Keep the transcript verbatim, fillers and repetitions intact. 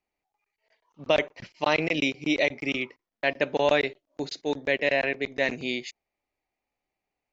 But finally he agreed that the boy who spoke better Arabic than he should.